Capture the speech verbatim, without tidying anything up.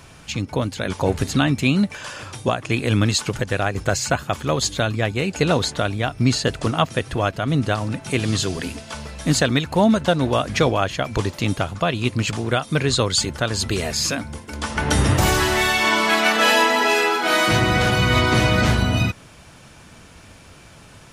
kontra l-COVID nineteen waqt li il-Ministru Federali tas-Saħħa fl-Awstralja jgħid li l-Awstralja mhix se tkun affettwata minn dawn il-miżuri. Insellmilkom dan huwa ġewwaxa bulettin ta' aħbarijiet miġbura mir-riżorsi tal-S B S.